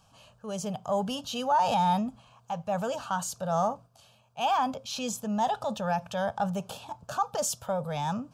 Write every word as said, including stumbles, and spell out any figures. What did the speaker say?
who is an O B G Y N at Beverly Hospital, and she's the medical director of the Compass program,